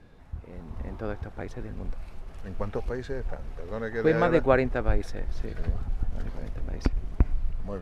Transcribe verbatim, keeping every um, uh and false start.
en, en todos estos países del mundo. ¿En cuántos países están? Perdone que pues más de cuarenta países, sí, sí. Más de cuarenta países. Muy bien.